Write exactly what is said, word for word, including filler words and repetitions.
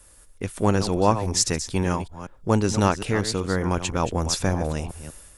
If one is a walking stick, you know, one does not care so very much about one's family.